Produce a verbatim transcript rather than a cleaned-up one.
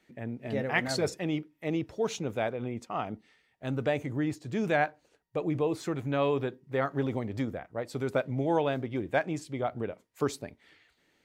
and, and access any, any portion of that at any time. And the bank agrees to do that, but we both sort of know that they aren't really going to do that, right? So there's that moral ambiguity. That needs to be gotten rid of, first thing.